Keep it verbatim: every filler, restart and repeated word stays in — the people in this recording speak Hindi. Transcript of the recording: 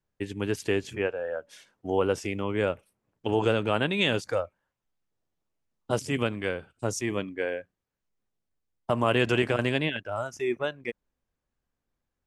मुझे मुझे स्टेज फियर है यार। वो वाला सीन हो गया। वो गा, गाना नहीं है उसका। हंसी बन गए, हंसी बन गए। हमारी अधूरी कहानी का नहीं आता, हंसी बन गए।